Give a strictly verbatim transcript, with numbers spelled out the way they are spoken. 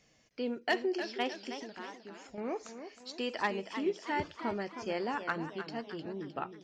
Dem öffentlich-rechtlichen Radiofunk steht eine Vielzahl kommerzieller Anbieter gegenüber.